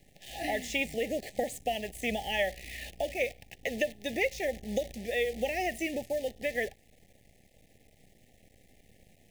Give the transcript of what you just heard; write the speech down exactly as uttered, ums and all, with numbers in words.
our chief legal correspondent, Seema Iyer. Okay, the, the picture looked, what I had seen before looked bigger.